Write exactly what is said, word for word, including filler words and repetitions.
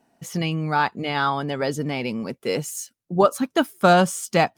listening right now and they're resonating with this, what's like the first step